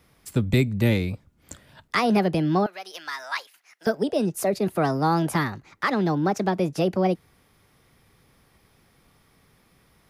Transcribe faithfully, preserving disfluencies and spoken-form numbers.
It's the big day. I ain't never been more ready in my life. Look, we've been searching for a long time. I don't know much about this J Poetic.